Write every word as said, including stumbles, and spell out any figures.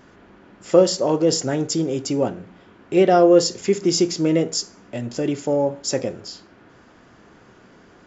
First August nineteen Eighty-One, eight hours fifty six minutes and thirty four Seconds.